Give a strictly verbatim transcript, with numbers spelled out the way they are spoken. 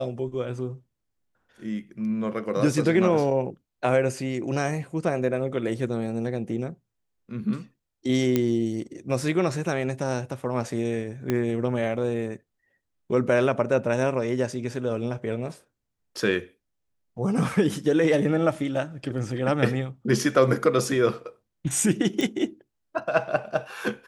un poco a eso. ¿Y no Yo recordás siento así que una vez? no, a ver, sí, una vez justamente era en el colegio también, en la cantina, Ujú. y no sé si conoces también esta, esta forma así de, de bromear, de golpear en la parte de atrás de la rodilla así que se le doblen las piernas. Sí. Bueno, y yo leí a alguien en la fila que pensé que era mi amigo. Visita a un desconocido. Sí.